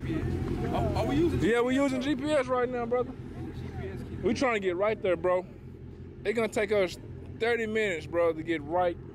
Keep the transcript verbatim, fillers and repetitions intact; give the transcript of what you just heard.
Oh, are we using G P S? Yeah, we using G P S right now, brother. We trying to get right there, bro. It's gonna take us thirty minutes, bro, to get right